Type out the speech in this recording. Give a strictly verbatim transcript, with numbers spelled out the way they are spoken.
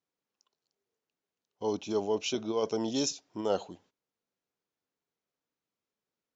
а у тебя вообще голова там есть нахуй